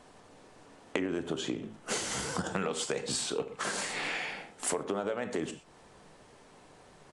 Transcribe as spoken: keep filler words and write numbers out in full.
E gli ho detto sì, lo stesso. Fortunatamente il